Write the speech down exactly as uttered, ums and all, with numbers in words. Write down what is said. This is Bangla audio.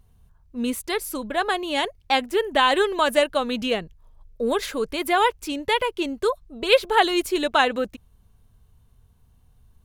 মিস্টার সুব্রামানিয়ান একজন দারুণ মজার কমেডিয়ান। ওঁর শোতে যাওয়ার চিন্তাটা কিন্তু বেশ ভালোই ছিল, পার্বতী।